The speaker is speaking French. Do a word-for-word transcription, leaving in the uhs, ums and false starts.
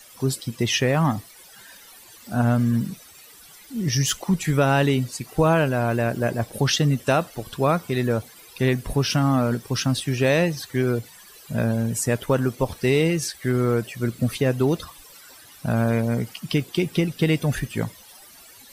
cause qui t'est chère. Euh, jusqu'où tu vas aller? C'est quoi la, la, la, la prochaine étape pour toi? Quel est le, quel est le prochain, le prochain sujet? Est-ce que euh, c'est à toi de le porter? Est-ce que tu veux le confier à d'autres? euh, quel, quel, quel est ton futur?